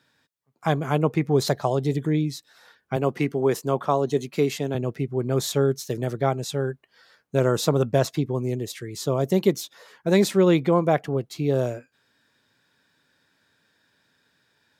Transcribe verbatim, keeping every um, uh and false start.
I'm, I know people with psychology degrees. I know people with no college education. I know people with no certs. They've never gotten a cert that are some of the best people in the industry. So I think it's, I think it's really going back to what Tia